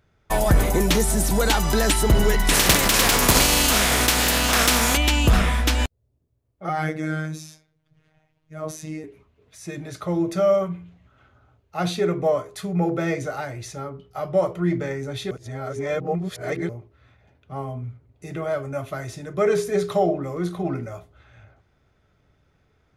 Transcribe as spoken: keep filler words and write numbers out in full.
And this is what I bless them with. Alright guys, y'all see it, sit in this cold tub. I should have bought two more bags of ice. I, I bought three bags. I should have. Um, it don't have enough ice in it, but it's, it's cold though, it's cool enough.